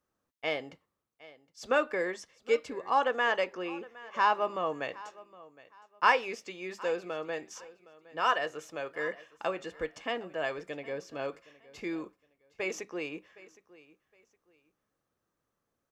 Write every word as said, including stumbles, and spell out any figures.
And smokers get to automatically have a moment. I used to use those moments, not as a smoker. I would just pretend that I was going to go smoke to basically